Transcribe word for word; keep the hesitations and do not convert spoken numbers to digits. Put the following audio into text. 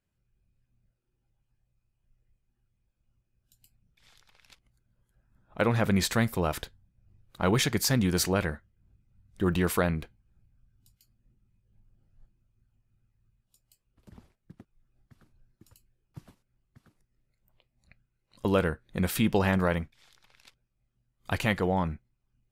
I don't have any strength left. I wish I could send you this letter. Your dear friend. A letter in a feeble handwriting. I can't go on.